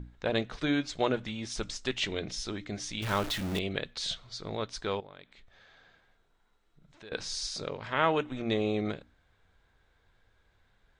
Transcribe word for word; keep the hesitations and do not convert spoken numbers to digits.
that includes one of these substituents so we can see how to name it. So let's go like this. So how would we name